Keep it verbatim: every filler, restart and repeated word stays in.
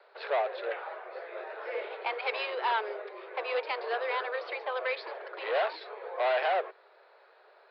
Scots, yeah. And have you um, have you attended other anniversary celebrations of the Queen? Yes, I have.